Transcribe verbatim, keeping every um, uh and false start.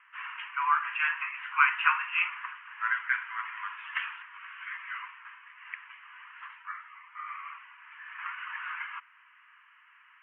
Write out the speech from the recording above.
Your agenda is quite challenging.